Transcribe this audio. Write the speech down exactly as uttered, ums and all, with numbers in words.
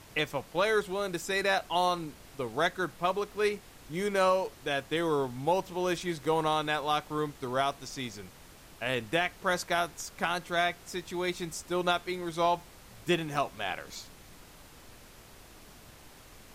if a player's willing to say that on the record publicly, you know that there were multiple issues going on in that locker room throughout the season. And Dak Prescott's contract situation still not being resolved didn't help matters.